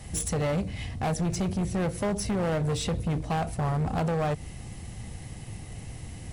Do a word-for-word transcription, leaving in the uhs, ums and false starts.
today as we take you through a full tour of the ShipView platform. Otherwise